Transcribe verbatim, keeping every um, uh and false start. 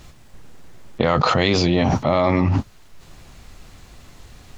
Ja, crazy. Ähm,